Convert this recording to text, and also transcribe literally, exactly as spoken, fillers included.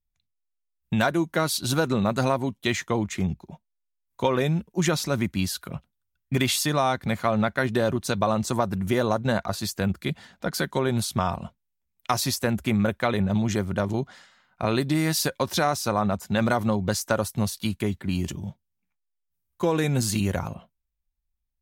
Na důkaz zvedl nad hlavu těžkou činku. Colin užasle vypískl. Když silák nechal na každé ruce balancovat dvě ladné asistentky, tak se Colin smál. Asistentky mrkaly na muže v davu a Lidie se otřásala nad nemravnou bezstarostností kejklířů. Colin zíral.